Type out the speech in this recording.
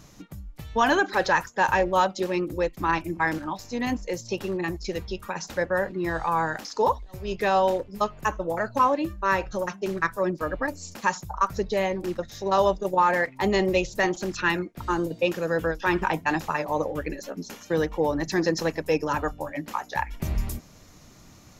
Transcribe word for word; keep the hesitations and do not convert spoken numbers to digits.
One of the projects that I love doing with my environmental students is taking them to the Pequest River near our school. We go look at the water quality by collecting macroinvertebrates, test the oxygen, the flow of the water, and then they spend some time on the bank of the river trying to identify all the organisms. It's really cool, and it turns into like a big lab reporting project.